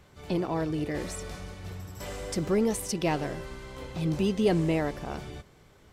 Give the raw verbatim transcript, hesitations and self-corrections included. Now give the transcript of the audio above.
in our leaders to bring us together and be the America